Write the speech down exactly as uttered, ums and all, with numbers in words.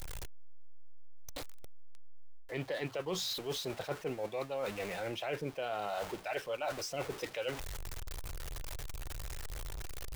انت انت بص بص انت خدت الموضوع ده، يعني انا مش عارف انت كنت عارف ولا لا، بس انا كنت اتكلمت